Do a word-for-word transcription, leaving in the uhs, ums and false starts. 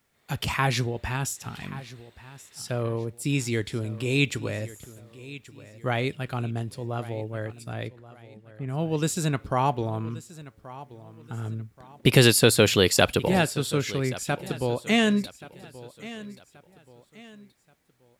a casual pastime. Casual pastime. So it's easier to engage with, right? Like on a mental level where it's like, you know, well, this isn't a problem. This isn't a problem. Um, because it's so socially acceptable. Yeah, it's so socially acceptable. And, and, and,